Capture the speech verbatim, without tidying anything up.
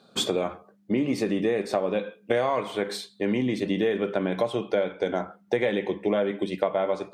millised ideed saavad reaalsuseks ja millised ideed võtame kasutajatena tegelikult tulevikus igapäevaselt